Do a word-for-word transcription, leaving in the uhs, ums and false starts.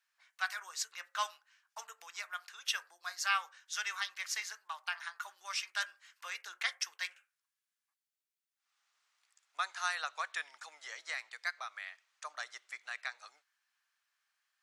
Và theo đuổi sự nghiệp công, ông được bổ nhiệm làm Thứ trưởng Bộ Ngoại giao rồi điều hành việc xây dựng Bảo tàng Hàng không Washington với tư cách chủ tịch. Mang thai là quá trình không dễ dàng cho các bà mẹ. Trong đại dịch, việc này càng ẩn